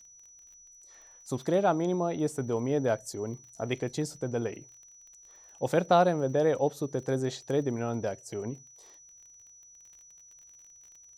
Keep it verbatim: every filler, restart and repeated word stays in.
Subscrierea minimă este de o mie de acțiuni, adică cinci sute de lei. Oferta are în vedere opt sute treizeci și trei de milioane de acțiuni